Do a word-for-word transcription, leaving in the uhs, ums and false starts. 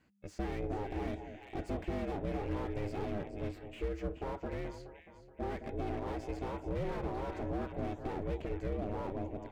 saying that, hey, it's okay that we don't have these other, these future properties, right, and utilize these off. We have a lot to work with that we can do a lot with with the